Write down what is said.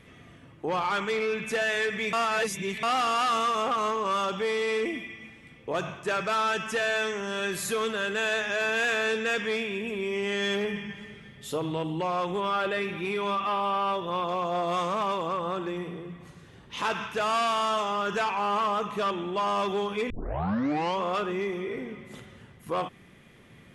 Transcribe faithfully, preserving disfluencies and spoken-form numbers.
وعملت بكتابه واتبعت سنن نبيه صلى الله عليه وآله حتى دعاك الله إلى